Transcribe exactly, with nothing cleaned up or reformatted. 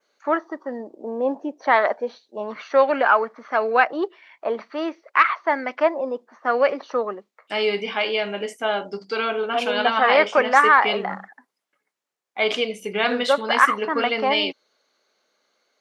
فرصة إن إن أنتِ تشغ تش يعني في شغل أو تسوّقي، الفيس أحسن مكان إنِّك تسوّقي لشغلِك. أيوه دي حقيقة، أنا لسه الدكتورة اللي أنا يعني شغّالة معاها المشاريع قالت لي نفس كلّها ال الكلمة، قالت لي الإنستجرام مش بالضبط، مناسب أحسن لكل مكان الناس.